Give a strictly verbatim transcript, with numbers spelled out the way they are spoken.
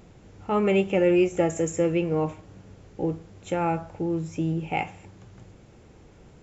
how many calories does a serving of Ochazuke have